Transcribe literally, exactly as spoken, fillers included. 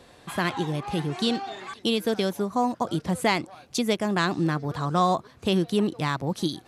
三亿的退休金。因为做着资方恶意脱产，真侪工人唔那无头路，退休金也无去。